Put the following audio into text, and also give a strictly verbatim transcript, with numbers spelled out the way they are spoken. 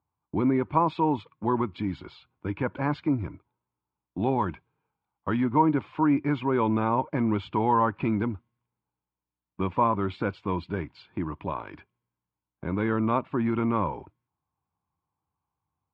When the apostles were with Jesus, they kept asking him, "Lord, are you going to free Israel now and restore our kingdom?" "The Father sets those dates," he replied, "and they are not for you to know."